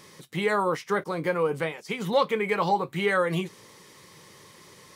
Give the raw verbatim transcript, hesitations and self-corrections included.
Is Pierre or Strickland going to advance? He's looking to get a hold of Pierre, and he's